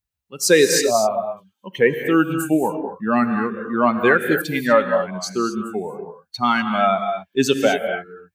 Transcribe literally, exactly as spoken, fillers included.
Let's say it's, uh, okay, third and four. You're on your, you're on their fifteen-yard line. It's third and four. Time uh, is a factor.